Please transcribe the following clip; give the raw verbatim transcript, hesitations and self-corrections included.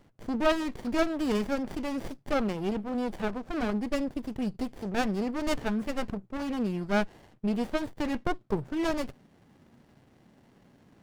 이번 두 경기 예선 치른 시점에 일본이 자국홈 어드밴티지도 있겠지만 일본의 강세가 돋보이는 이유가 미리 선수들을 뽑고 훈련에